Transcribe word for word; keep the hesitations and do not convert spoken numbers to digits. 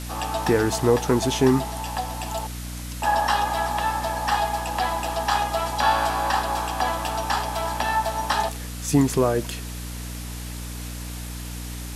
There is no transition. Seems like